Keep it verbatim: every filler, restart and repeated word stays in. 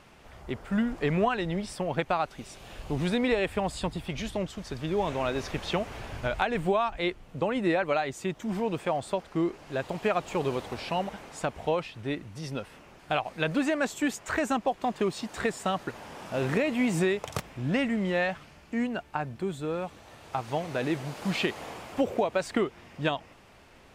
Et, plus, et moins les nuits sont réparatrices. Donc je vous ai mis les références scientifiques juste en dessous de cette vidéo, hein, dans la description. Euh, allez voir et dans l'idéal, voilà, essayez toujours de faire en sorte que la température de votre chambre s'approche des dix-neuf. Alors la deuxième astuce très importante et aussi très simple, réduisez les lumières une à deux heures avant d'aller vous coucher. Pourquoi? Parce que bien,